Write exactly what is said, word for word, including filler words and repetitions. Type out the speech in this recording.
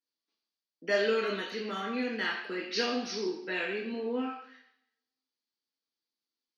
Dal loro matrimonio nacque John Drew Barrymore,